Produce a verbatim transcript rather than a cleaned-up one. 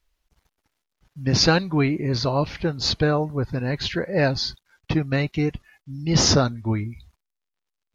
Misungwi is often spelled with an extra "s" to make it Misungwi.